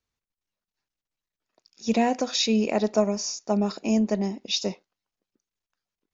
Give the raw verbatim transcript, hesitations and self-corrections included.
Dhírádach sí ar a doras dá mbeadh aon duine uiste.